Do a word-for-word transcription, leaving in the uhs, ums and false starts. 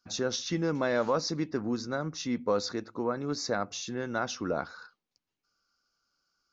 Maćeršćiny maja wosebity wuznam při posrědkowanju serbšćiny na šulach.